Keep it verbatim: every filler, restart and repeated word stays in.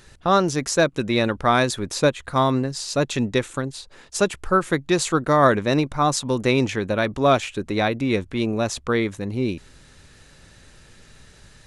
Hans accepted the enterprise with such calmness, such indifference, such perfect disregard of any possible danger that I blushed at the idea of being less brave than he.